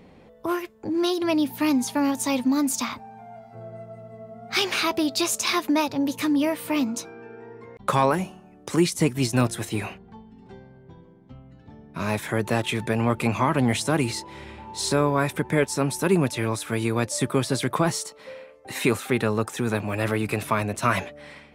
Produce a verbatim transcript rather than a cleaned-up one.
or made many friends from outside of Mondstadt. I'm happy just to have met and become your friend. Collei, please take these notes with you. I've heard that you've been working hard on your studies, so I've prepared some study materials for you at Sucrose's request. Feel free to look through them whenever you can find the time.